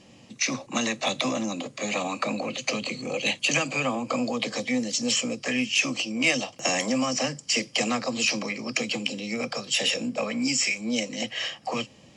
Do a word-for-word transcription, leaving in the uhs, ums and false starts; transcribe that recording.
주 말레 파도 하는 것도 별아wan 강고도 조디거래 지난 별아wan 강고도 가디는 진짜 수메들이 추킹이라 아니마다 즉 견나감도 좀 보이고 또 겸들이 유학가도 차셨다고 니세니네 곧